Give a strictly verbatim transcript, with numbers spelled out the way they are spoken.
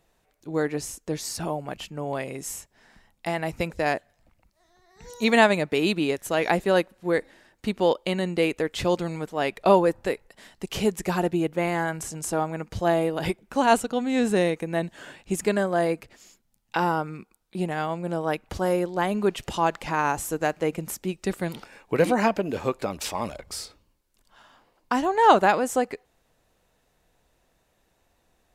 we're just, there's so much noise. And I think that even having a baby, it's like, I feel like we're, people inundate their children with like, oh, it, the, the kid's got to be advanced. And so I'm going to play like classical music. And then he's going to like, um, you know, I'm going to like play language podcasts so that they can speak different. Whatever happened to Hooked on Phonics? I don't know. That was like,